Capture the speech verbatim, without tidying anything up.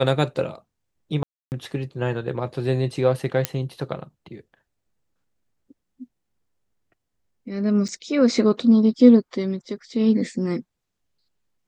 がなかったら、今作れてないので、また全然違う世界線行ってたかなっていう。いや、でも好きを仕事にできるってめちゃくちゃいいですね。